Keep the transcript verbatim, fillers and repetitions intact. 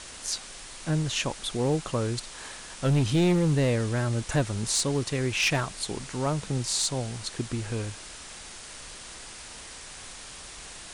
and the shops were all closed. Only here and there around the taverns solitary shouts or drunken songs could be heard.